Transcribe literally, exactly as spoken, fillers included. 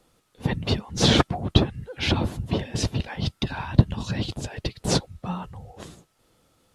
Wenn wir uns sputen, schaffen wir es vielleicht gerade noch rechtzeitig zum Bahnhof.